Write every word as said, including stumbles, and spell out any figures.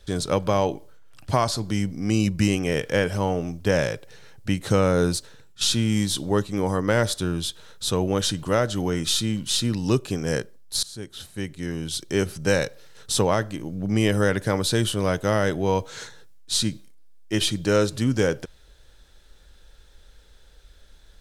about possibly me being a at-home dad because she's working on her master's. So when she graduates, she she looking at six figures, if that. So I get, me and her had a conversation like, all right, well, she if she does do that,